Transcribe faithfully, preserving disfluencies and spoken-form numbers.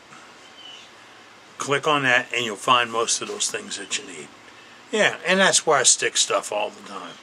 Click on that and you'll find most of those things that you need. Yeah, and that's why I stick stuff all the time.